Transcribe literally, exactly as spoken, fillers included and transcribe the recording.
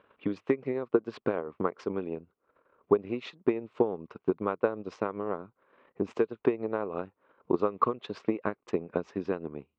He was thinking of the despair of Maximilian, when he should be informed that Madame de Saint Méran, instead of being an ally, was unconsciously acting as his enemy.